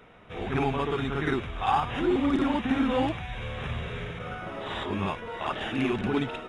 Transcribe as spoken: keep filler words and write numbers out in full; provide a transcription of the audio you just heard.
ポケモンバトルにかける熱い思い出を持っているぞ。そんな熱い男に